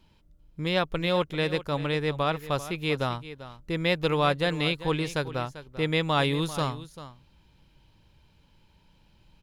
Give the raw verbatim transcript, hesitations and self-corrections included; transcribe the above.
में अपने होटलै दे कमरे दे बाह्‌र फसी गेदा आं ते में दरोआजा नेईं खोह्ल्ली सकदा ते में मायूस आं।